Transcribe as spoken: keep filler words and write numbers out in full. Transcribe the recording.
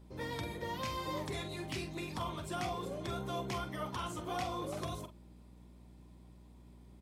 Damn, you keep me on my toes. You're the one girl I suppose.